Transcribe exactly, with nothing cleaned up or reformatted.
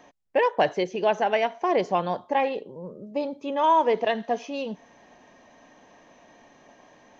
Però qualsiasi cosa vai a fare sono tra i, mhmm, ventinove, trentacinque